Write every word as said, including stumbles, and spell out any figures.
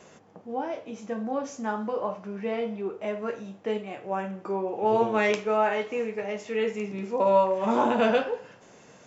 what is the most number of durian you ever eaten at one go oh-my-god I think we got experience this before